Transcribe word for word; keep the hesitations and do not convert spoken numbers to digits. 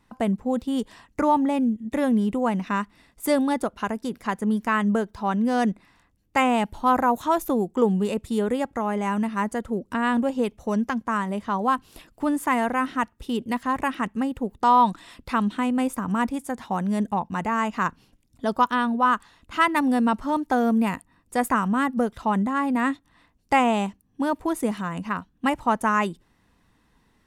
เป็นผู้ที่ร่วมเล่นเรื่องนี้ด้วยนะคะซึ่งเมื่อจบภารกิจค่ะจะมีการเบิกถอนเงินแต่พอเราเข้าสู่กลุ่ม วี ไอ พี เรียบร้อยแล้วนะคะจะถูกอ้างด้วยเหตุผลต่างๆเลยค่ะว่าคุณใส่รหัสผิดนะคะรหัสไม่ถูกต้องทำให้ไม่สามารถที่จะถอนเงินออกมาได้ค่ะแล้วก็อ้างว่าถ้านำเงินมาเพิ่มเติมเนี่ยจะสามารถเบิกถอนได้นะแต่เมื่อผู้เสียหายค่ะไม่พอใจ